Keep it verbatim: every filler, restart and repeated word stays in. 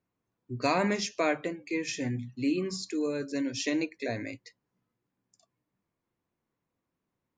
Garmisch-Partenkirchen leans towards an oceanic climate.